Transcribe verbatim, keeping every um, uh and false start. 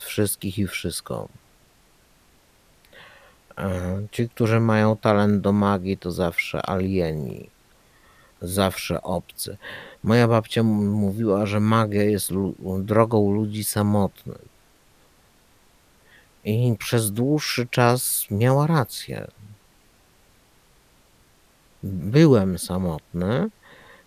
wszystkich i wszystko. Ci, którzy mają talent do magii, to zawsze alieni, zawsze obcy. Moja babcia mówiła, że magia jest drogą ludzi samotnych. I przez dłuższy czas miała rację. Byłem samotny,